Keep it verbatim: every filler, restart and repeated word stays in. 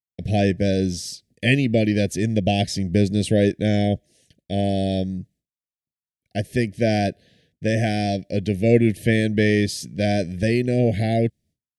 pipe as anybody that's in the boxing business right now. Um, I think that they have a devoted fan base, that they know how